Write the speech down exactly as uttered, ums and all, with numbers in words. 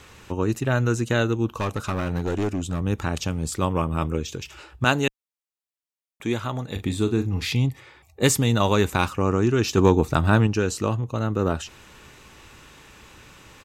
آقای تیراندازی کرده بود، کارت خبرنگاری روزنامه پرچم اسلام رو هم همراهش داشت. من یه توی همون اپیزود نوشین اسم این آقای فخرآرایی رو اشتباه گفتم، همینجا اصلاح میکنم، ببخشید.